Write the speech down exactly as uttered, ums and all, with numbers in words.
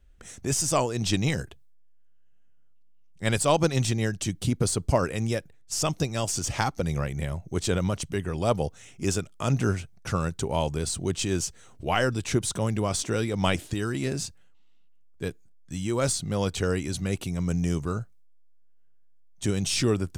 This is all engineered. And it's all been engineered to keep us apart. And yet something else is happening right now, which at a much bigger level is an undercurrent to all this, which is, why are the troops going to Australia? My theory is that the U S military is making a maneuver to ensure that